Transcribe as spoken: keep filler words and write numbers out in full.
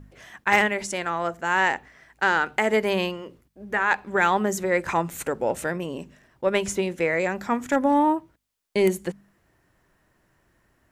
I understand all of that. Um, editing, that realm is very comfortable for me. What makes me very uncomfortable is the